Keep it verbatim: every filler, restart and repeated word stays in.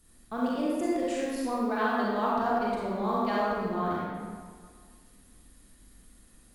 On the instant the troop swung round and locked up into a long galloping line.